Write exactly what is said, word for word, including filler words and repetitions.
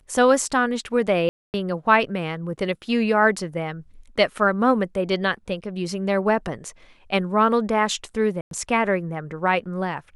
So astonished were they, seeing a white man within a few yards of them, that for a moment they did not think of using their weapons, and Ronald dashed through them, scattering them to right and left.